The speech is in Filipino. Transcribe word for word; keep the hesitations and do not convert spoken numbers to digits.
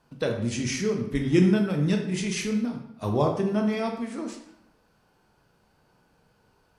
Ta desisyon, pilyin na na, niya desisyon na. Awatin na ni Apo Diyos.